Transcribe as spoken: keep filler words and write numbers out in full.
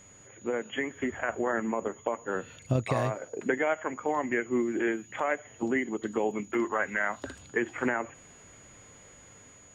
The jinxie hat-wearing motherfucker. Okay. Uh, the guy from Colombia who is tied for the lead with the Golden Boot right now is pronounced